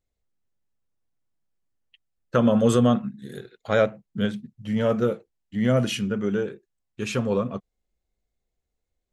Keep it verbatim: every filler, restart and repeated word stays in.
Tamam, o zaman e, hayat dünyada dünya dışında böyle yaşam olan